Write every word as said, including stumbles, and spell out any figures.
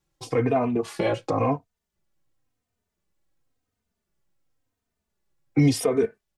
nostra grande offerta, no? Mi state...